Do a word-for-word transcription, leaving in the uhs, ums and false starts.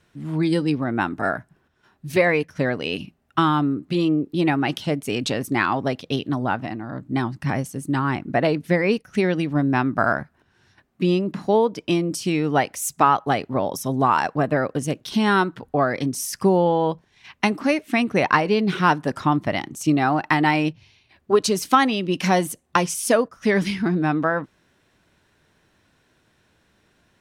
really remember very clearly, um, being, you know, my kids' ages now, like eight and eleven, or now Caius is nine. But I very clearly remember being pulled into like spotlight roles a lot, whether it was at camp or in school. And quite frankly, I didn't have the confidence, you know, and I, which is funny because I so clearly remember